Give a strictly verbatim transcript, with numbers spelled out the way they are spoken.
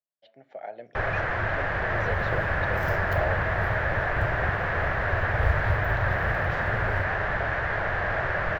Vor allem ihre Studien und Sexualität der Frauen.